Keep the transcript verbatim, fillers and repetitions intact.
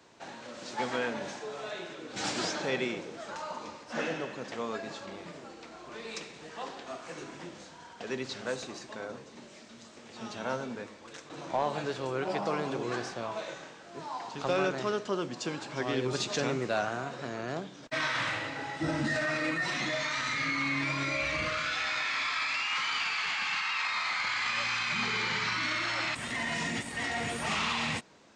지금은 미스테리 사진 녹화 들어가기 중이에요. 애들이 잘할 수 있을까요? 전 잘하는데. 아 근데 저 왜 이렇게 떨리는지 모르겠어요. 지금 떨려 터져 터져 미쳐 미쳐 가게 일보 직전입니다. 네.